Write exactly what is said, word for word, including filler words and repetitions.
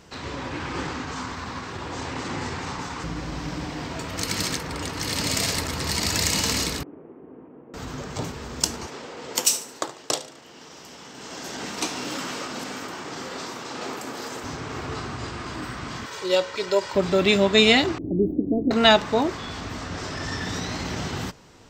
ये आपकी दो कटोरी हो गई है। अब इसको क्या करना है आपको,